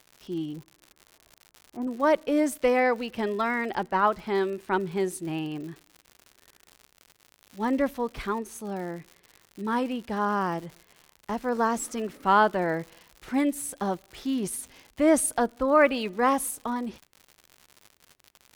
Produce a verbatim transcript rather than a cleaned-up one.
He. And what is there we can learn about him from his name? Wonderful Counselor, Mighty God, Everlasting Father, Prince of Peace. This authority rests on him.